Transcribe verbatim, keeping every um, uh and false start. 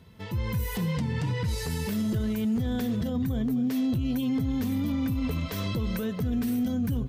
නොයනගමන්ගින් ඔබ දුන්නු දුක්